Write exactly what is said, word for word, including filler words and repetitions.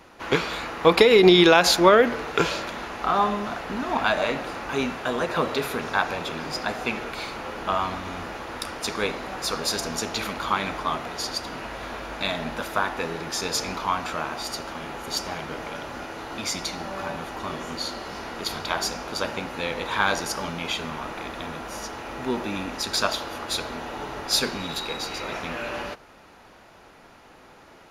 Okay, any last word? Um, no, I, I, I like how different App Engine is. I think um, it's a great sort of system. It's a different kind of cloud-based system. And the fact that it exists in contrast to kind of the standard uh, E C two kind of clones is fantastic, because I think there it has its own niche in the market, and it will be successful for certain certain use cases, I think.